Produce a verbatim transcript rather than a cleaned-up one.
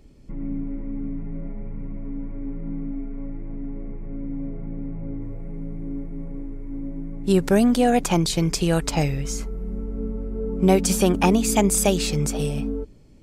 You bring your attention to your toes, noticing any sensations here.